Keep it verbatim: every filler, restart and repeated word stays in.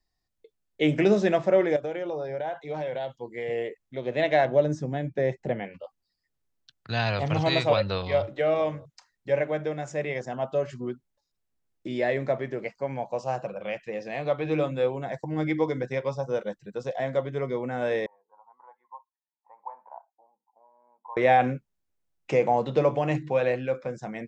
E incluso si no fuera obligatorio lo de llorar, ibas a llorar porque lo que tiene cada cual en su mente es tremendo. Claro, Es aparte mejor no que saber. cuando... Yo, yo, yo recuerdo una serie que se llama Torchwood y hay un capítulo que es como cosas extraterrestres. Y eso. Hay un capítulo donde una, es como un equipo que investiga cosas extraterrestres. Entonces hay un capítulo que una de, de los miembros del equipo se encuentra un, un collar que cuando tú te lo pones puedes leer los pensamientos